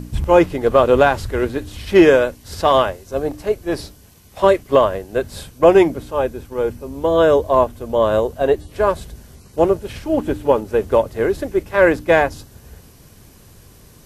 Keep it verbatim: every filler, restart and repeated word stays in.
striking about Alaska is its sheer size. I mean, take this pipeline that's running beside this road for mile after mile, and it's just one of the shortest ones they've got here. It simply carries gas